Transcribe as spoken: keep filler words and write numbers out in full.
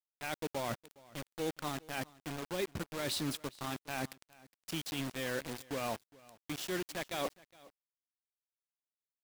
tackle bar, and full contact, and the right progressions for contact teaching there as well. Be sure to check out